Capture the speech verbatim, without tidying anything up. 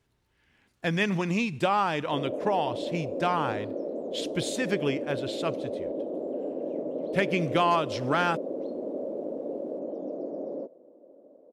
And then when he died on the cross, he died specifically as a substitute, taking God's wrath